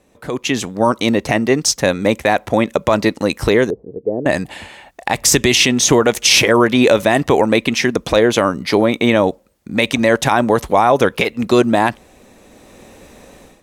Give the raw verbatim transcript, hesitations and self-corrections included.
Coaches weren't in attendance to make that point abundantly clear. This is, again, an exhibition sort of charity event, but we're making sure the players are enjoying, you know, making their time worthwhile. They're getting good match.